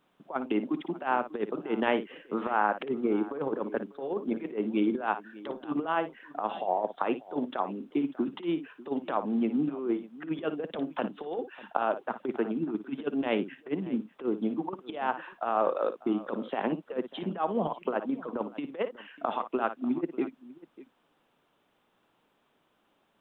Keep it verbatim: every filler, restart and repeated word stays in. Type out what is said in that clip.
quan điểm của chúng ta về vấn đề này và đề nghị với hội đồng thành phố những cái đề nghị là trong tương lai họ phải tôn trọng cái cử tri, tôn trọng những người cư dân ở trong thành phố, à, đặc biệt là những người cư dân này đến từ những cái quốc gia à, bị cộng sản chiếm đóng, hoặc là như cộng đồng Tibet, à, hoặc là những